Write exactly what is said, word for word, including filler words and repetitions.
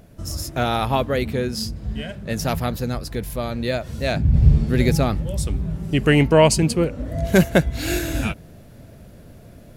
Uh, Heartbreakers yeah. in Southampton. That was good fun. Yeah, yeah, really good time. Awesome. You bringing brass into it?